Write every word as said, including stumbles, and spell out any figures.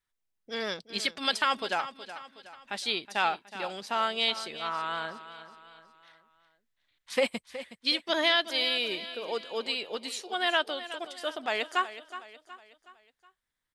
응, 이십 분만 참아보자. 다시, 자, 명상의 시간. 이십 분 해야지. 그 어디, 어디, 어디 수건에라도 조금씩 써서 말릴까?